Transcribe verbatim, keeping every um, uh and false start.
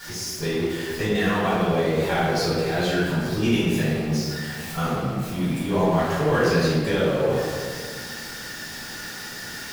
They, they now, by the way, have it so that as you're completing things, um, you, you all mark towards as you go.